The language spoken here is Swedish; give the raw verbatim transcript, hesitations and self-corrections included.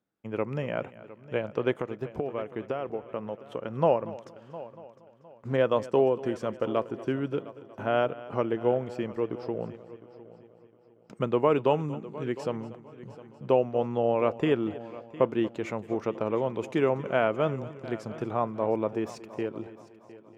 de ner rent. Och det är klart att det påverkar ju där borta något så enormt. Medan då till exempel Latitude här höll igång sin produktion. Men då var det de, liksom, de och några till fabriker som fortsatte hålla igång. Då skulle de även liksom tillhandahålla disk till